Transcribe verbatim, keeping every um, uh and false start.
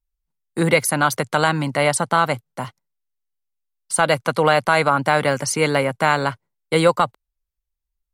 Yhdeksän astetta lämmintä ja sataa vettä. Sadetta tulee taivaan täydeltä siellä ja täällä ja joka